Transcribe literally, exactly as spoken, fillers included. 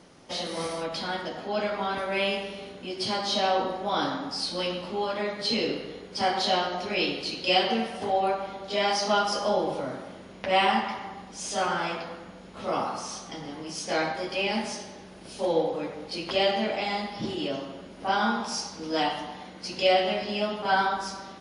One more time, the quarter Monterey. You touch out one, swing quarter, two, touch out three, together four, jazz box over, back, side, cross. And then we start the dance, forward, together and heel, bounce, left, together, heel, bounce,